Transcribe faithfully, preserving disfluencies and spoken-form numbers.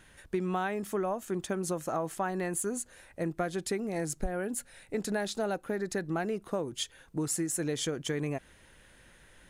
be mindful of in terms of our finances and budgeting as parents. International accredited money coach Busi Selesho joining us.